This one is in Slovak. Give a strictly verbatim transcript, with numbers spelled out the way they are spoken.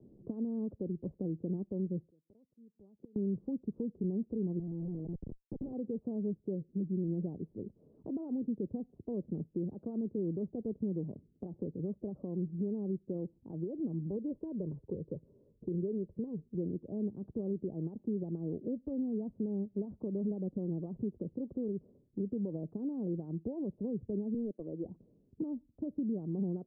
kanál, ktorý postavíte na tom, že ste proti plateným fujky, fujky mainstreamovým. Tvárite sa, že ste jediní nezávislí. Obalamúčite časť spoločnosti a klamete ju dostatočne dlho. Pracujete so strachom, s nenávisťou a v jednom bode sa demaskujete. Čím denník SME, denník N, Aktuality aj Markíza majú úplne jasné, ľahko dohľadateľné vlastnícke štruktúry, YouTubeové kanály vám pôvod svojich peňazí nepovedia. No, čo si by vám mohol napríklad